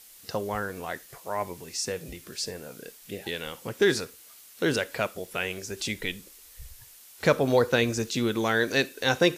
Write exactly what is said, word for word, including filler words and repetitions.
to learn like probably seventy percent of it. Yeah. You know, like there's a, there's a couple things that you could, couple more things that you would learn. And I think